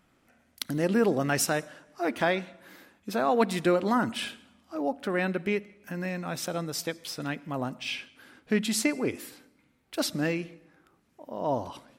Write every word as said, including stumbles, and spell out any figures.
And they're little and they say, okay. You say, oh, what did you do at lunch? I walked around a bit and then I sat on the steps and ate my lunch. Who'd you sit with? Just me. Oh,